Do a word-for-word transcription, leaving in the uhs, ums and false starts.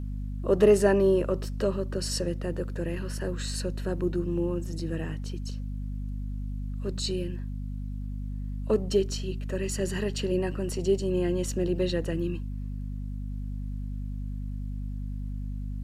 odrezaní od tohoto sveta, do ktorého sa už sotva budú môcť vrátiť. Od žien, od detí, ktoré sa zhrčili na konci dediny a nesmeli bežať za nimi.